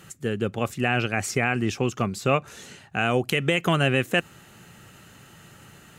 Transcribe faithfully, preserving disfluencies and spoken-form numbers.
de, de profilage racial, des choses comme ça. Euh, au Québec, on avait fait